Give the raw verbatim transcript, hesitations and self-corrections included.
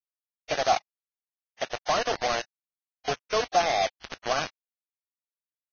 and about. And the final one was so bad, the glass